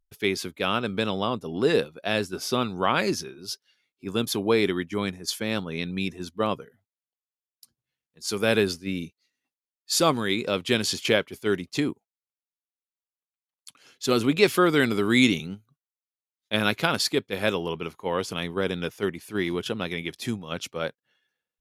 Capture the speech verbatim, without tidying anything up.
the face of God and been allowed to live. As the sun rises, he limps away to rejoin his family and meet his brother. And so that is the summary of Genesis chapter thirty-two. So as we get further into the reading, and I kind of skipped ahead a little bit, of course, and I read into thirty-three, which I'm not going to give too much, but